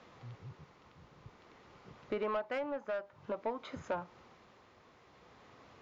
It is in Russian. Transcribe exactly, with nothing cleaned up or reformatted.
перемотай назад на полчаса